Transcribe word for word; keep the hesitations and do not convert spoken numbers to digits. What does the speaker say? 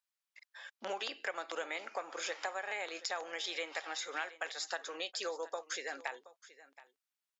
Morí prematurament quan projectava realitzar una gira internacional pels Estats Units i Europa Occidental.